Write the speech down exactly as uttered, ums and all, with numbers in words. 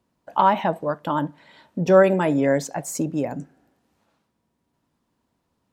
I have worked on during my years at C B M.